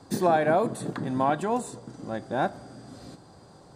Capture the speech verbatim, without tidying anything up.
Slide out in modules like that.